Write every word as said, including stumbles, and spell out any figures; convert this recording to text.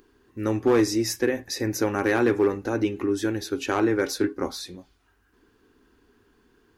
Non può esistere senza una reale volontà di inclusione sociale verso il prossimo.